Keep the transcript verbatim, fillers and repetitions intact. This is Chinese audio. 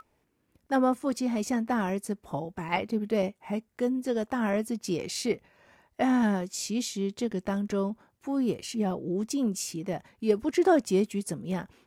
那么父亲还向大儿子剖白，对不对？还跟这个大儿子解释，啊，其实这个当中不也是要无尽期的，也不知道结局怎么样。